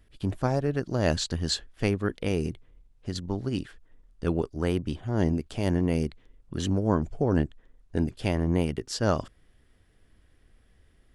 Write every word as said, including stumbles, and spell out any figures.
He confided at last to his favorite aide his belief that what lay behind the cannonade was more important than the cannonade itself.